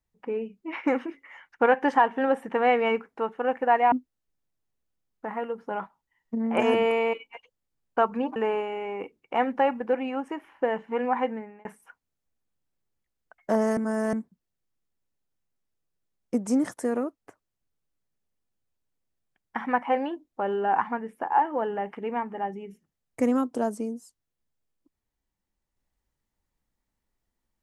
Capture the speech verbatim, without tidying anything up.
اوكي. اتفرجتش على الفيلم بس تمام، يعني كنت بتفرج كده عليه. حلو بصراحة. مم، بحب. إيه. طب مين اللي قام طيب بدور يوسف في فيلم واحد من الناس؟ أم... اديني اختيارات. احمد حلمي ولا احمد السقا ولا كريم عبد العزيز؟ كريم عبد العزيز.